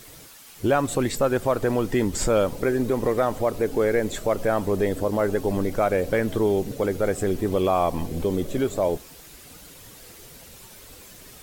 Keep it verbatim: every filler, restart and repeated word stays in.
Le-am solicitat de foarte mult timp să prezinte un program foarte coerent și foarte amplu de informare și de comunicare pentru colectare selectivă la domiciliu sau